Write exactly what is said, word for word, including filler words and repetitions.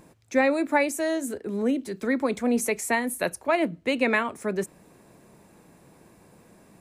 Dry wood prices leaped to three point two six cents. That's quite a big amount for this